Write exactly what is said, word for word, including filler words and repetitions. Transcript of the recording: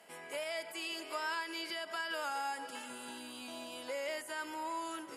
Etingwani je palwandi les amour